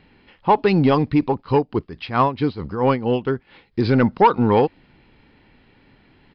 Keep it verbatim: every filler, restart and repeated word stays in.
Helping young people cope with the challenges of growing older is an important role